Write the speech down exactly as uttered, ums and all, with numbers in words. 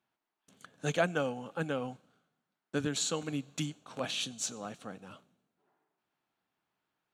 Like, I know, I know that there's so many deep questions in life right now.